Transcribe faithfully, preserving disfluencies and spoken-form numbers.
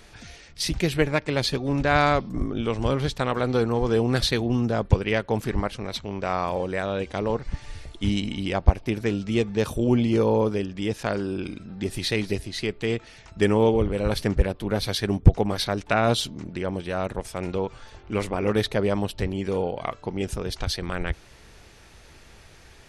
Sí que es verdad que la segunda, los modelos están hablando de nuevo de una segunda, podría confirmarse una segunda oleada de calor y, y a partir del diez de julio, del diez al dieciséis, diecisiete, de nuevo volverán las temperaturas a ser un poco más altas, digamos ya rozando los valores que habíamos tenido a comienzo de esta semana.